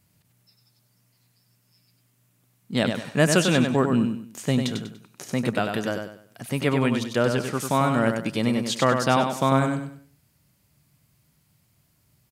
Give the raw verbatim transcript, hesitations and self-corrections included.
Yeah, yeah. And that's, that's such, such an important thing to think about, because I, I think everyone just does it for fun, or at the beginning it starts out fun.